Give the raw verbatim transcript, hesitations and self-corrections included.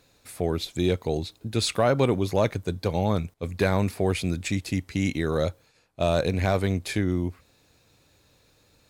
Force vehicles. Describe what it was like at the dawn of downforce in the G T P era, uh, and having to